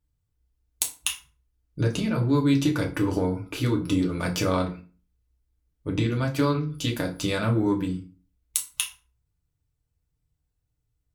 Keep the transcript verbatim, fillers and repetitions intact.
Latin awobi tye ka tuko ki odilo macol, odilo macol tye ka tyene awobi.